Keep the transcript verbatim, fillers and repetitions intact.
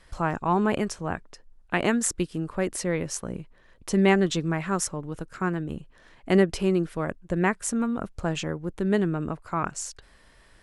apply all my intellect, I am speaking quite seriously, to managing my household with economy, and obtaining for it the maximum of pleasure with the minimum of cost.